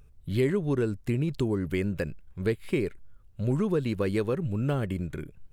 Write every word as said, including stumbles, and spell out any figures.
எழுவுறல் திணிதோள் வேந்தன் வெஃறேர் முழுவலி வயவர் முன்னா டின்று